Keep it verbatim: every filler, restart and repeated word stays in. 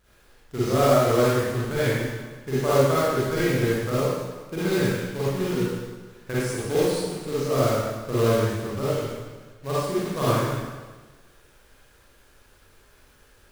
To drive away from pain, if I factor pain they felt, diminished or hindered, hence the force of desire arising from pleasure must be defined